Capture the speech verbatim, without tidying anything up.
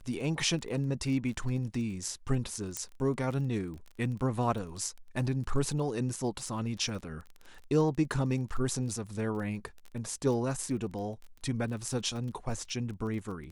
The ancient enmity between these princes broke out anew, in bravados, and in personal insults on each other, ill-becoming persons of their rank, and still less suitable to men of such unquestioned bravery.